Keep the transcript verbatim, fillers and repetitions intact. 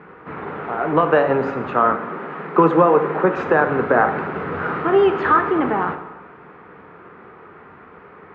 I love that innocent charm. Goes well with a quick stab in the back. What are you talking about?